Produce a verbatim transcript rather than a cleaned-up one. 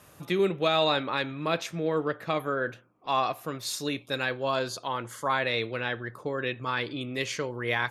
Doing well. I'm I'm much more recovered uh, from sleep than I was on Friday when I recorded my initial reaction